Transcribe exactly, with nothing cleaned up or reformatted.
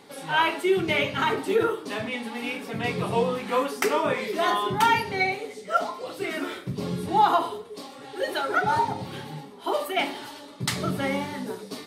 I do, Nate, I do. That means we need to make a Holy Ghost noise. That's um, right, Nate. Hosanna. Whoa. This is a Hosanna. Hosanna.